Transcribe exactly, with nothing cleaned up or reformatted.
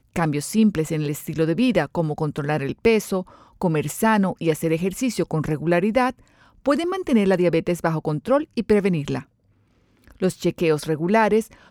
Cambios simples en el estilo de vida, como controlar el peso, comer sano y hacer ejercicio con regularidad, pueden mantener la diabetes bajo control y prevenirla. Los chequeos regulares